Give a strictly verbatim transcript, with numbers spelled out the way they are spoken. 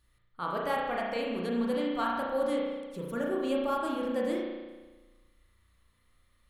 Avatar படத்தை முதன் முதலில் பார்த்தபோது எவ்வளவு வியப்பாக இருந்தது!